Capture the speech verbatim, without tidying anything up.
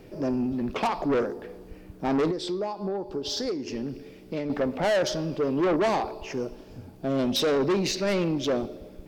than, than clockwork. I mean, it's a lot more precision in comparison to your watch. Uh, and so these things, uh,